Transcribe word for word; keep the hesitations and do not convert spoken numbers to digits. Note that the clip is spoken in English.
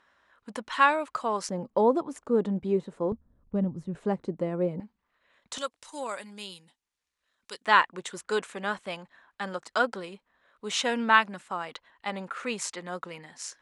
with the power of causing all that was good and beautiful, when it was reflected therein, to look poor and mean. But that which was good for nothing, and looked ugly, was shown magnified and increased in ugliness.